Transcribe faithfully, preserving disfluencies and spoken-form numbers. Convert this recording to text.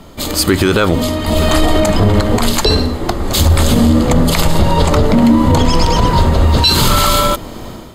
Speak of the devil.